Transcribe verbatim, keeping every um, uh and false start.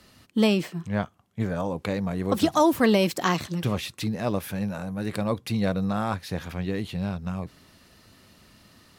leven. Ja, jawel, oké. Okay, maar je wordt. Of je het... overleeft eigenlijk. Toen was je tien, elf. En, maar je kan ook tien jaar daarna zeggen van jeetje, nou... nou